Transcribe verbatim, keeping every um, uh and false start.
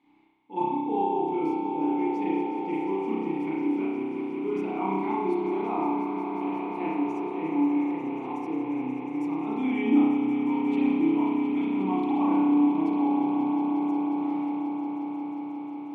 Och, och, och plus till fulltid femtiofem. Då är det så här, om kan du spela tennis en gång i tiden, alltså liksom, att du är ju nöjd. Det känns ju bra. Men när man tar det, man tar det.